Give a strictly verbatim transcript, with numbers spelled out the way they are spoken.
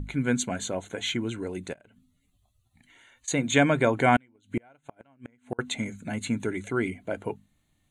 convince myself that she was really dead. Saint Gemma Galgani was beatified on May fourteenth, nineteen thirty-three by Pope